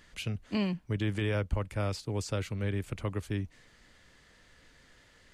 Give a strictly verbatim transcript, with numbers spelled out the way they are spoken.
Mm. We do video, podcast, or social media photography.